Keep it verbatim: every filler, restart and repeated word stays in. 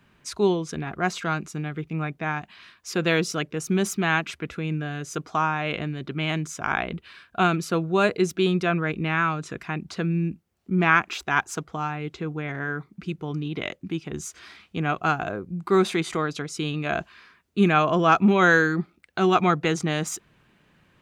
schools and at restaurants and everything like that. So there's like this mismatch between the supply and the demand side. Um, so what is being done right now to kind of, to match that supply to where people need it? Because, you know, uh, grocery stores are seeing a, you know, a lot more, a lot more business